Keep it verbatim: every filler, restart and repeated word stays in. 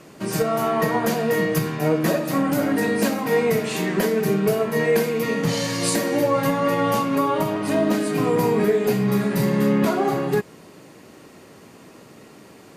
I've meant for her to tell me if she really loved me. Somewhere our mountain is moving.